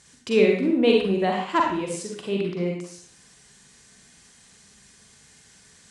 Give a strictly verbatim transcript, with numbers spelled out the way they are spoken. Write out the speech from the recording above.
Dear, you make me the happiest of katydids.